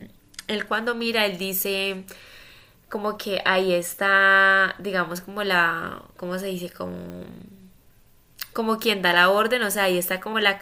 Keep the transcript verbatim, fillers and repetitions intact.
él cuando mira, él dice como que ahí está, digamos, como la, ¿cómo se dice? Como, como quien da la orden, o sea, ahí está como la